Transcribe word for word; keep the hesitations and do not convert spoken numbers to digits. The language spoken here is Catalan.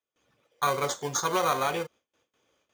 El responsable de l'àrea